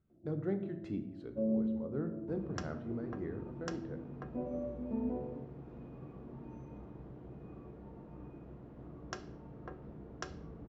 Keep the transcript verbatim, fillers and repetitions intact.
Now drink your tea, said the boy's mother, then perhaps you may hear a fairy tale.